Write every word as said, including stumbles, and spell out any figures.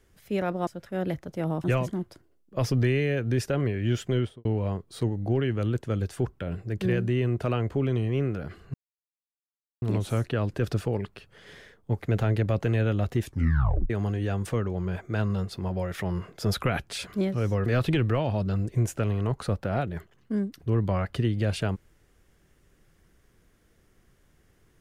firar bra så tror jag lätt att jag har ganska ja. snart. Alltså det, det stämmer ju. Just nu så, så går det ju väldigt, väldigt fort där. Det, mm. det är en talangpoolen är ju mindre. Yes. Man söker alltid efter folk. Och med tanke på att den är relativt om man nu jämför då med männen som har varit från sen scratch. Yes. Har varit, men jag tycker det är bra att ha den inställningen också att det är det. Mm. Då är det bara kriga, kämpa.